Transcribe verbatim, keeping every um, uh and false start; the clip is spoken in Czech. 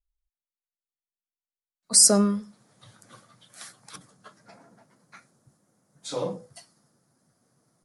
Osm. Co?